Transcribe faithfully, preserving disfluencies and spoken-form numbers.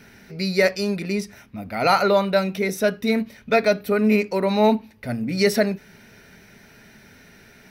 biyya Ingiliz magaalaa London keessatti baqattoonni Oromoo kan biyya san